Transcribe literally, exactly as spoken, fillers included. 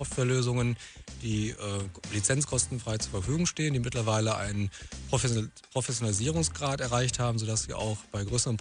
Softwarelösungen, die äh, lizenzkostenfrei zur Verfügung stehen, die mittlerweile einen Professionalisierungsgrad erreicht haben, sodass sie auch bei größeren